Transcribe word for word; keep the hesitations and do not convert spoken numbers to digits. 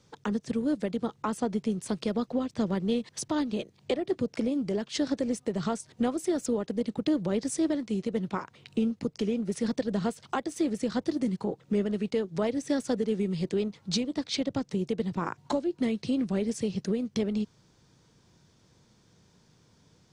අනතුරුව වැඩිම ආසාදිතයින් සංඛ්‍යාවක් වාර්තා වන්නේ ස්පාඤ්ඤයෙන්. එරට පුද්ගලයන් දෙලක්ෂ හතළිස් දෙදහස් නවසිය අසූ අට දෙනෙකුට වෛරසය වැළඳී තිබෙනවා. ඉන් පුද්ගලයන් විසිහතර දහස් අටසිය විසිහතර දෙනෙකු මෙවන විට වෛරසය ආසාදනය වීම හේතුවෙන් ජීවිතක්ෂයට පත් වී තිබෙනවා. කොවිඩ් නයින්ටීන් වෛරසය හේතුවෙන් තෙවැනි